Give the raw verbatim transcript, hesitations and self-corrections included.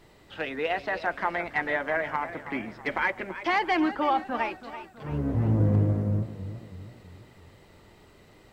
Three, the S S are coming and they are very hard to please. If I can... Tell them we cooperate.